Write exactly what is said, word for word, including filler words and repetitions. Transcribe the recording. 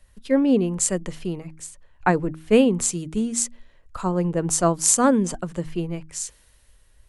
"Your meaning," said the Phoenix. "I would fain see these, calling themselves sons of the Phoenix."